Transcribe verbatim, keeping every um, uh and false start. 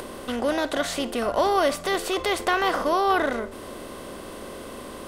Ningún otro sitio. ¡Oh, este sitio está mejor!